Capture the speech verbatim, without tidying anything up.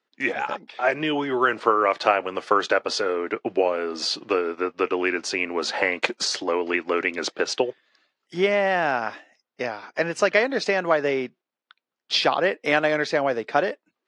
Yeah, I, I knew we were in for a rough time when the first episode was, the, the, the deleted scene was Hank slowly loading his pistol. Yeah, yeah. And it's like, I understand why they shot it, and I understand why they cut it.